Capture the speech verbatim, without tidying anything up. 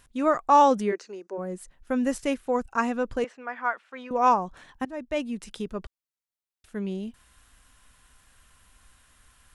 You are all dear to me, boys. From this day forth I have a place in my heart for you all, and I beg you to keep a place for me.